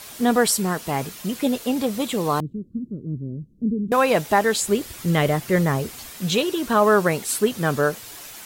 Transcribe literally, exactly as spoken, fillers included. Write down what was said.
Number Smart Bed. You can individualize your comfort level and enjoy a better sleep night after night. J D Power ranks Sleep Number